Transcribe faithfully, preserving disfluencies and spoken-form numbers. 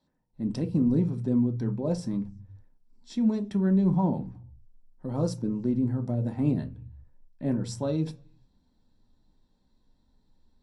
and taking leave of them with their blessing, she went to her new home, her husband leading her by the hand, and her slaves